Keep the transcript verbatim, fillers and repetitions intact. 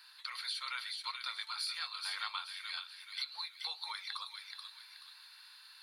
Profesora, le importa demasiado la gramática y muy poco el contenido.